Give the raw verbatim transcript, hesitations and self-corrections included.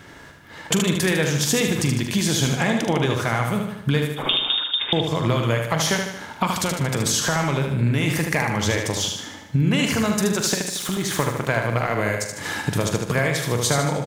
Toen in tweeduizend zeventien de kiezers hun eindoordeel gaven, bleef opvolger Lodewijk Asscher achter met een schamele negen kamerzetels. negenentwintig zetels verlies voor de Partij van de Arbeid. Het was de prijs voor het samen